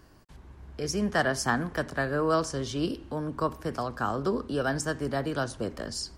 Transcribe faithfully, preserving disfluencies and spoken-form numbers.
És interessant que tragueu el sagí un cop fet el caldo i abans de tirar-hi les vetes.